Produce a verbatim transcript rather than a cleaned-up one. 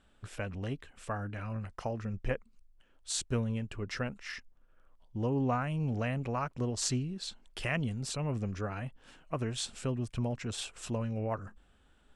fed lake far down in a cauldron pit, spilling into a trench. Low-lying, landlocked little seas, canyons, some of them dry, others filled with tumultuous flowing water.